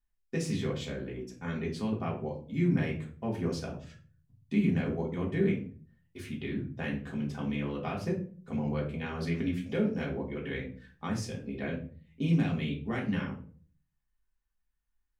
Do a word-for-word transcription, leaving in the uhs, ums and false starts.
This is your show lead, and it's all about what you make of yourself. Do you know what you're doing? If you do, then come and tell me all about it. Come on working hours, even if you don't know what you're doing. I certainly don't. Email me right now.